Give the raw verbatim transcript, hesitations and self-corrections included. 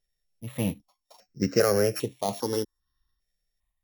Enfim, literalmente passa uma